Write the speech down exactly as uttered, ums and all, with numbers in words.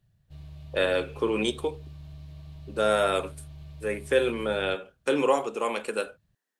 آه كورونيكو ده زي فيلم آه فيلم رعب دراما كده.